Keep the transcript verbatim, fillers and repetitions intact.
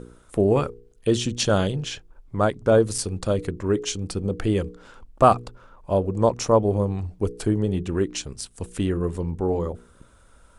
Four, as you change, make Davison take a direction to Nepean, but I would not trouble him with too many directions for fear of embroil.